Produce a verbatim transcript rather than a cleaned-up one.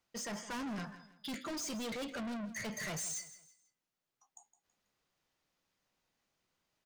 de sa femme qu'il considérait comme une traîtresse.